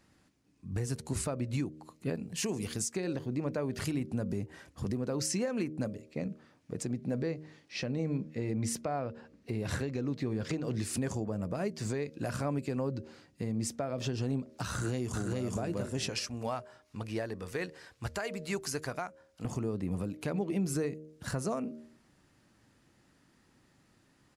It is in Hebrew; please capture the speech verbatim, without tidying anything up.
באיזה תקופה בדיוק, כן? שוב, יחזקאל, אנחנו יודעים מתי הוא התחיל להתנבא, אנחנו יודעים מתי הוא סיים להתנבא, כן? בעצם מתנבא שנים אה, מספר אה, אחרי גלות יהויכין, עוד לפני חורבן הבית, ולאחר מכן עוד אה, מספר רב של שנים אחרי חורבן הבית, אחרי שהשמועה מגיעה לבבל. מתי בדיוק זה קרה? אנחנו לא יודעים, אבל כאמור, אם זה חזון,